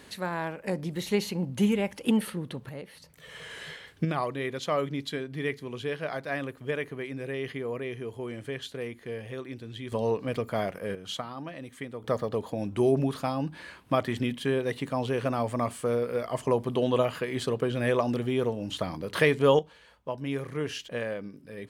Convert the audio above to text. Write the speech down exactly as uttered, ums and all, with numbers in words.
waar uh, die beslissing direct invloed op heeft? Nou nee, dat zou ik niet uh, direct willen zeggen. Uiteindelijk werken we in de regio, regio Gooi- en Vechtstreek, uh, heel intensief al met elkaar uh, samen. En ik vind ook dat dat ook gewoon door moet gaan. Maar het is niet uh, dat je kan zeggen, nou vanaf uh, afgelopen donderdag is er opeens een hele andere wereld ontstaan. Dat geeft wel wat meer rust. Uh, ik